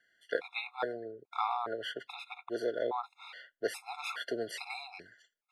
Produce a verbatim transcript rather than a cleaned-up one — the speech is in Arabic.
تقريبا أنا مش شفت الجزء الأول، بس شفته من سنين.